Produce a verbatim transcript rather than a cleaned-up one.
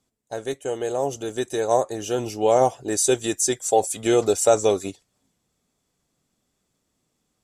Avec un mélange de vétérans et jeunes joueurs, les Soviétiques font figure de favoris.